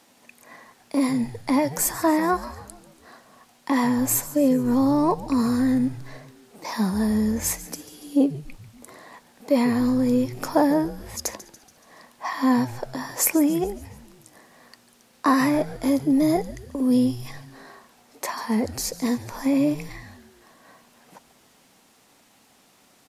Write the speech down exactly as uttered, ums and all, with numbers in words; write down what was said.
and exhale as we roll on pillows deep, barely closed, half asleep. I admit we touch and play.